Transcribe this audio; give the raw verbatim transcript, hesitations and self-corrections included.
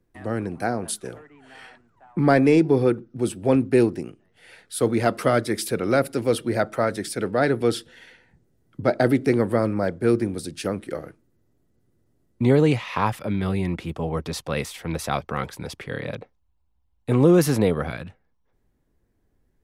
burning down still. My neighborhood was one building. So we had projects to the left of us, we had projects to the right of us, but everything around my building was a junkyard. Nearly half a million people were displaced from the South Bronx in this period. In Lewis's neighborhood,